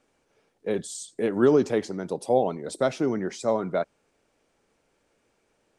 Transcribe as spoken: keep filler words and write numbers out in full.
it's, it really takes a mental toll on you, especially when you're so invested